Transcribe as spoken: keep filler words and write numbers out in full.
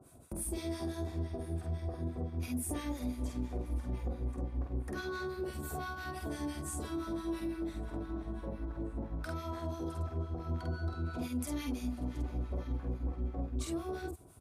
Standing up and silent, gone before the storm. Gold and diamond, jewels.